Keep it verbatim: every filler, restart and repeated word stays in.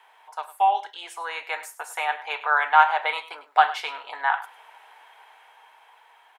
to fold easily against the sandpaper and not have anything bunching in that.